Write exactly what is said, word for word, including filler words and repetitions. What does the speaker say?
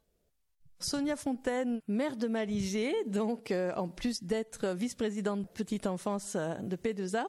Sonia Fontaine, maire de Malijai, donc euh, en plus d'être vice-présidente de petite enfance de P deux A,